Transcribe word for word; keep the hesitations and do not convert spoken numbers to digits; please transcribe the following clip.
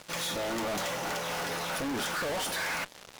So uh, fingers crossed.